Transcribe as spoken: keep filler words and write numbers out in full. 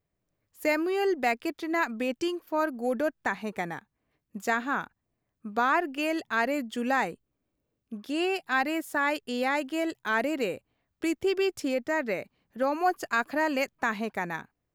Samuel bucket ᱨᱮᱱᱟᱜ ᱵᱮᱴᱤᱝ for ᱜᱳᱰᱚᱴ ᱛᱟᱦᱮᱸ ᱠᱟᱱᱟ, ᱡᱟᱦᱟᱸ ᱵᱟᱨ ᱜᱮᱞ ᱟᱨᱮ ᱡᱩᱞᱟᱭ ᱜᱮᱼᱟᱨᱮ ᱥᱟᱭ ᱮᱭᱟᱭ ᱜᱮᱞ ᱟᱨᱮ ᱨᱮ ᱯᱨᱤᱛᱷᱤᱵᱤ ᱛᱷᱤᱭᱮᱴᱟᱨ ᱨᱮ ᱨᱚᱢᱚᱡ ᱟᱠᱷᱲᱟ ᱞᱮᱫ ᱛᱟᱦᱮᱸ ᱠᱟᱱᱟ ᱾